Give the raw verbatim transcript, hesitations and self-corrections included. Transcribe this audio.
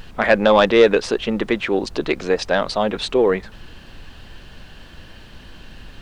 I had no idea that such individuals did exist outside of stories.